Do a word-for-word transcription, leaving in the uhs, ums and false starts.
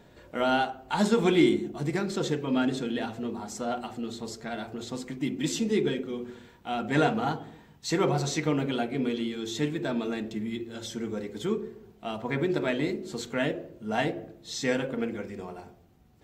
र आजभोलि अधिकांश शेर्पा मानिसहरूले आफ्नो भाषा आफ्नो संस्कार आफ्नो संस्कृति बिर्सिँदै गएको बेलामा शेर्पा भाषा सिकाउनका लागि मैले यो शेर्वित अनलाइन टिभी सुरु गरेको छु। पक्कै पनि तपाईले सब्स्क्राइब लाइक शेयर र कमेन्ट गरिदिनु होला।